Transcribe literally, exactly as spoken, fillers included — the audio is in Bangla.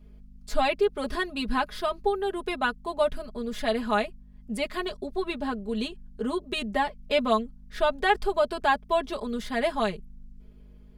ছয়টি প্রধান বিভাগ সম্পূর্ণরূপে বাক্য গঠন অনুসারে হয়, যেখানে উপবিভাগগুলি রূপবিদ্যা এবং শব্দার্থগত তাৎপর্য অনুসারে হয়।